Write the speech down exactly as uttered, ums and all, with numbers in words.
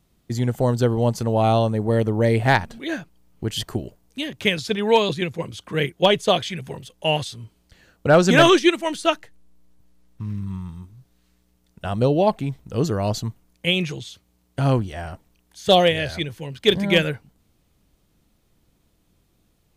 his uniforms every once in a while, and they wear the Ray hat. Yeah. Which is cool. Yeah, Kansas City Royals uniforms, great. White Sox uniforms, awesome. When I was in you know Ma- whose uniforms suck? Hmm. Not Milwaukee. Those are awesome. Angels. Oh, yeah. Sorry-ass yeah. uniforms. Get it yeah. together.